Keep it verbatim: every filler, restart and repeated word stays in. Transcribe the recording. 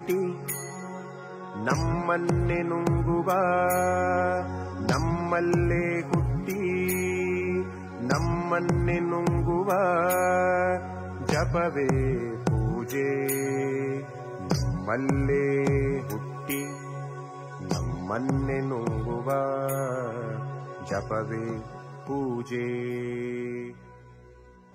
ನಮ್ಮನ್ನೆ ನುಂಗುವ ನಮ್ಮಲ್ಲೇ ಹುಟ್ಟಿ ನಮ್ಮನ್ನೆ ನುಂಗುವ ಜಪವೇ ಪೂಜೆ ನಮ್ಮಲ್ಲೇ ಹುಟ್ಟಿ ನಮ್ಮನ್ನೆ ನುಂಗುವ ಜಪವೇ ಪೂಜೆ.